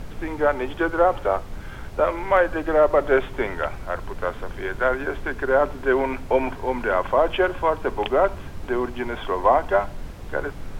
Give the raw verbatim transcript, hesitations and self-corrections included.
Stinga nici de dreapta, dar mai degrabă de stânga ar putea să fie. Dar este creat de un om, om de afaceri foarte bogat, de origine slovacă, care